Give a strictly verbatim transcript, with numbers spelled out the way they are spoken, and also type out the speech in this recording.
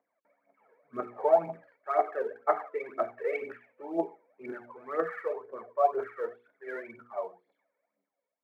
McComb started acting at age two in a commercial for Publishers Clearing House.